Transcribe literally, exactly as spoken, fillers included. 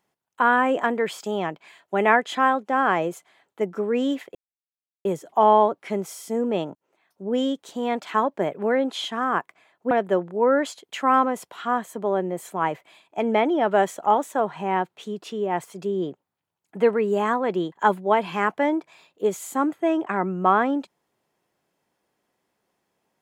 I understand. When our child dies, the grief is all-consuming. We can't help it. We're in shock. One of the worst traumas possible in this life, and many of us also have P T S D. The reality of what happened is something our mind